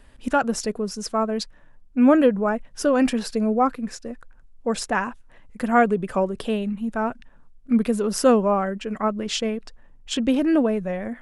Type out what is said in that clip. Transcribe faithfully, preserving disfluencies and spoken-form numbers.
He thought the stick was his father's, and wondered why so interesting a walking stick, or staff, it could hardly be called a cane, he thought, because it was so large and oddly shaped, should be hidden away there,